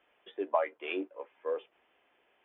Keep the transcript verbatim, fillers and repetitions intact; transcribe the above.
listed by date of first